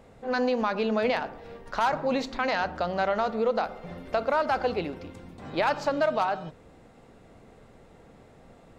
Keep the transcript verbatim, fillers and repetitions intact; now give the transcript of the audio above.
मागील महिन्यात खार पोलीस ठाण्यात कंगना रनौत विरोधात तक्रार दाखल केली होती। याच संदर्भात